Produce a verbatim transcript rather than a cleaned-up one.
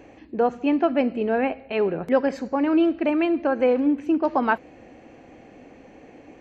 doscientos veintinueve euros, lo que supone un incremento de un cinco coma